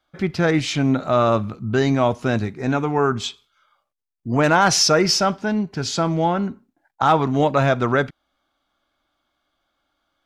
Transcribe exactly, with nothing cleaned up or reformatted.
reputation of being authentic. In other words, when I say something to someone, I would want to have the reputation